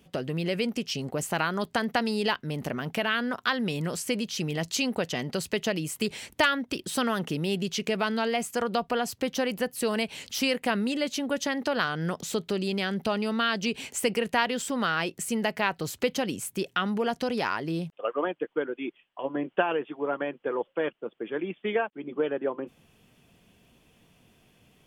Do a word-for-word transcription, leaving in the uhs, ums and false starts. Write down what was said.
Al duemilaventicinque saranno ottantamila, mentre mancheranno almeno sedicimilacinquecento specialisti. Tanti sono anche i medici che vanno all'estero dopo la specializzazione, circa millecinquecento l'anno, sottolinea Antonio Maggi, segretario SUMAI, sindacato specialisti ambulatoriali. L'argomento è quello di aumentare sicuramente l'offerta specialistica, quindi quella di aumentare